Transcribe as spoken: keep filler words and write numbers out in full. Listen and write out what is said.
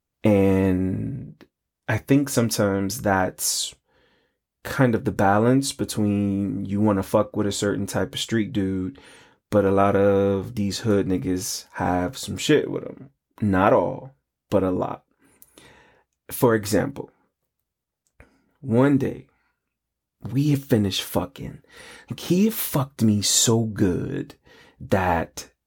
And I think sometimes that's kind of the balance between you want to fuck with a certain type of street dude, but a lot of these hood niggas have some shit with them. Not all, but a lot. For example, one day we had finished fucking. Like, he had fucked me so good that